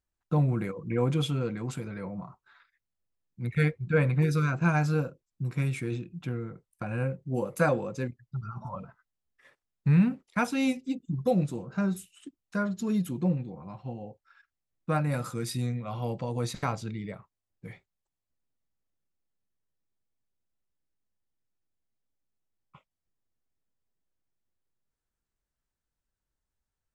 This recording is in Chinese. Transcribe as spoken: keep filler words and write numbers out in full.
动物流，流就是流水的流嘛。你可以，对，你可以搜一下，它还是你可以学习，就是反正我在我这边是蛮好的。嗯，它是一一组动作，它是它是做一组动作，然后锻炼核心，然后包括下肢力量。对，